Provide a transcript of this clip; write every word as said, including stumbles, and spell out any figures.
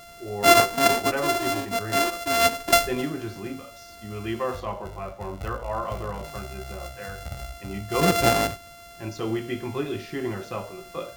or whatever you can dream of, then you would just leave us. You would leave our software platform. There are other alternatives out there, and you'd go with them. And so we'd be completely shooting ourselves in the foot.